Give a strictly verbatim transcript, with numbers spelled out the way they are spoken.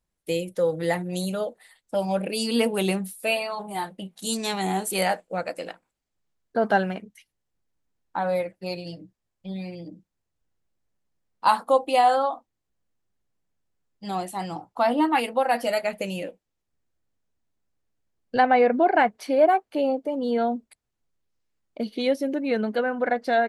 Detesto, las miro, son horribles, huelen feo, me dan piquiña, me dan ansiedad, guácatela. Totalmente. A ver, Kelly, mm, ¿has copiado? No, esa no. ¿Cuál es la mayor borrachera que has tenido? La mayor borrachera que he tenido es que yo siento que yo nunca me he emborrachado